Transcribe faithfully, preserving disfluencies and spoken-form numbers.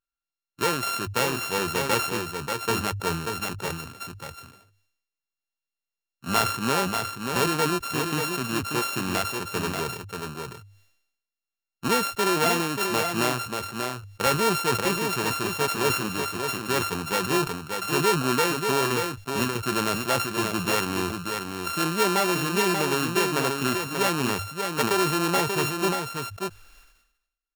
Już Państwo zobaczą, zobaczą na pewno. Machno, machno, rewolucja jeszcze dwudziestym masło telegowy. Нестерование Махна родился в тысяча восемьсот восемьдесят четвёртом году, село Гуляй-Поле, Екатеринославской губернии, в семье малоземельного и бедного крестьянина, который занимался